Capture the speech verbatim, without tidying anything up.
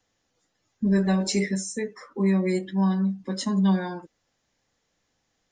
Wydał cichy syk, ujął jej dłoń, pociągnął ją w